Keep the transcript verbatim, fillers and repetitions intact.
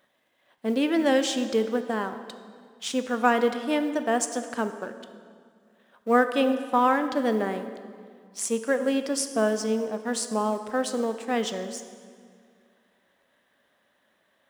And even though she did without, she provided him the best of comfort, working far into the night, secretly disposing of her small personal treasures,